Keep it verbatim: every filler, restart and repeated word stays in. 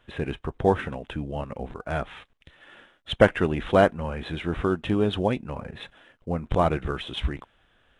that is proportional to one over f. Spectrally flat noise is referred to as white noise when plotted versus frequency.